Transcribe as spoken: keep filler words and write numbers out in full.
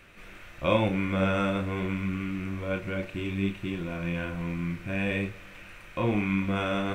Om Hum Vajrakili Kilaya Hum Pe Om